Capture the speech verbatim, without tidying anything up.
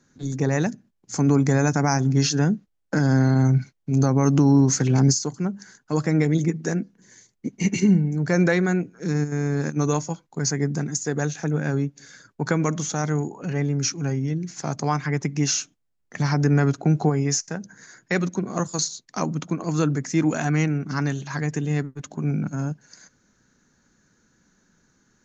الجلالة. فندق الجلالة تبع الجيش ده. آه ده برضو في العين السخنة. هو كان جميل جدا. وكان دايما آه نظافة كويسة جدا، استقبال حلو قوي، وكان برضو سعره غالي مش قليل. فطبعا حاجات الجيش إلى حد ما بتكون كويسة. هي بتكون أرخص أو بتكون أفضل بكتير وأمان عن الحاجات اللي هي بتكون آه